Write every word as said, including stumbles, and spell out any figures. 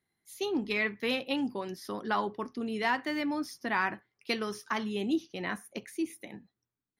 Singer ve en Gonzo la oportunidad de demostrar que los alienígenas existen.